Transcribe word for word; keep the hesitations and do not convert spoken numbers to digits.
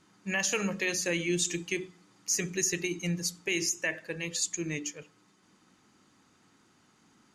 Natural materials are used to keep simplicity in the space that connects to nature.